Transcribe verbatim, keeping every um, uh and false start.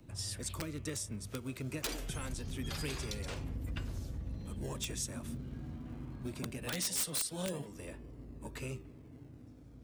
It's quite a distance, but we can get transit through the freight area. But watch yourself. We can get. Why is it so slow there? Okay.